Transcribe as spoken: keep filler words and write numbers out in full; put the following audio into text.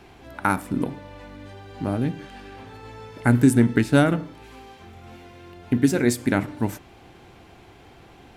hazlo, ¿vale? Antes de empezar, empieza a respirar profundo.